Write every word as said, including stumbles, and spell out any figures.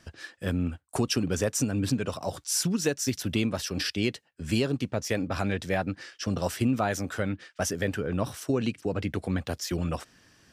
ähm, kurz schon übersetzen, dann müssen wir doch auch zusätzlich zu dem, was schon steht, während die Patienten behandelt werden, schon darauf hinweisen können, was eventuell noch vorliegt, wo aber die Dokumentation noch